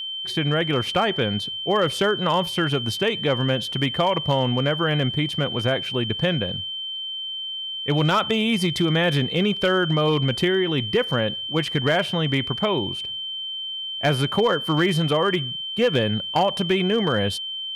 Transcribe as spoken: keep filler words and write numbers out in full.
and regular stipends, or of certain officers of the state governments to be called upon whenever an impeachment was actually dependent. It will not be easy to imagine any third mode materially different which could rationally be proposed, as the court, for reasons already given, ought to be numerous,